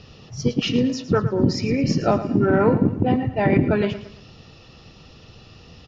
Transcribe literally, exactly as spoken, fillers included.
Sitchin's proposed series of Baroque planetary collisions.